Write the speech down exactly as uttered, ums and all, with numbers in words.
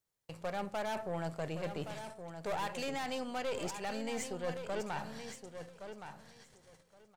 પરંપરા પૂર્ણ કરી હતી. તો આટલી નાની ઉંમરે ઇસ્લામની સુરત કલમાં